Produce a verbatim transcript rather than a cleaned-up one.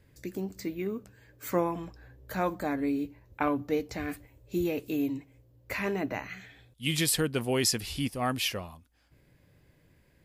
Speaking to you from Calgary, Alberta, here in Canada. You just heard the voice of Heath Armstrong.